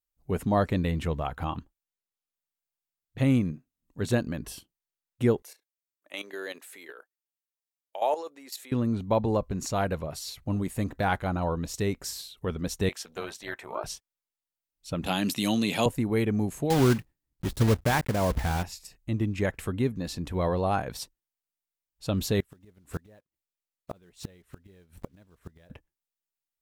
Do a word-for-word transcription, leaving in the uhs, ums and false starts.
with mark and angel dot com. Pain, resentment, guilt, anger, and fear. All of these feelings bubble up inside of us when we think back on our mistakes or the mistakes of those dear to us. Sometimes the only healthy way to move forward is to look back at our past and inject forgiveness into our lives. Some say forgive and forget. Others say forgive but never forget.